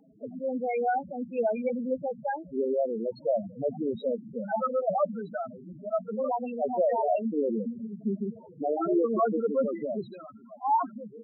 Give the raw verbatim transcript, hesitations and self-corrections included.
It's doing very well, thank you. Are you ready to do a touchdown? Yeah, ready. Let's go. Let's do a touchdown. I'm going to help this guy. I'm going to help this guy. I'm going to help this guy.